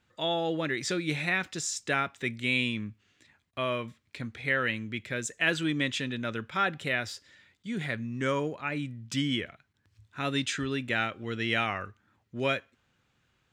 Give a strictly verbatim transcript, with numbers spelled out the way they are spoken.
all wondering. So you have to stop the game of comparing, because as we mentioned in other podcasts, you have no idea how they truly got where they are, what